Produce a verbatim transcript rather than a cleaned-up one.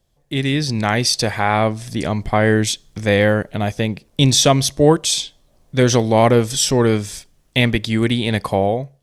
It is nice to have the umpires there, and I think in some sports, there's a lot of sort of ambiguity in a call.